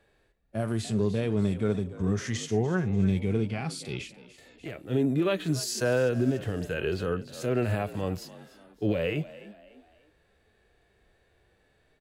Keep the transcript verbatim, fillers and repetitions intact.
every single day when they go to the grocery store and when they go to the gas station. Yeah, I mean, the elections, uh, the midterms, that is, are seven and a half months away.